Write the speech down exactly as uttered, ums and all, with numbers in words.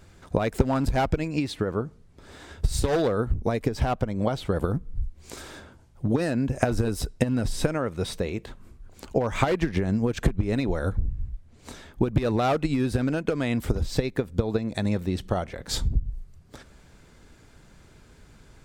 like the ones happening East River, solar, like is happening West River, wind, as is in the center of the state, or hydrogen, which could be anywhere, would be allowed to use eminent domain for the sake of building any of these projects.